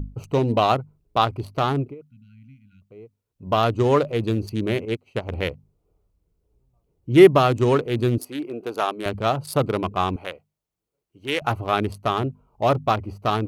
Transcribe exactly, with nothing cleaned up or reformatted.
सोमबार पाकिस्तान के कबायली इलाके बाजोड़ एजेंसी में एक शहर है। ये बाजोड़ एजेंसी इंतज़ामिया का सदर मकाम है। ये अफ़गानिस्तान और पाकिस्तान